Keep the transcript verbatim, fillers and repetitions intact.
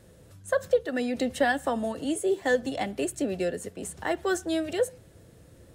Subscribe to my YouTube channel for more easy, healthy and tasty video recipes. I post new videos